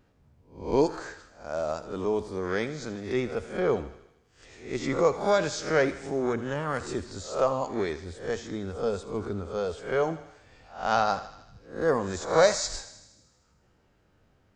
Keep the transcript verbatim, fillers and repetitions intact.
book, uh, The Lord of the Rings, and indeed the film, is you've got quite a straightforward narrative to start with, especially in the first book and the first film. Uh, they're on this quest.